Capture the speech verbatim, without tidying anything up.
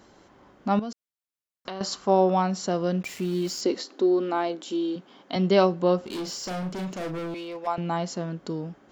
Number S four one seven three six two nine G and Date of birth IS seventeen February one nine seven two.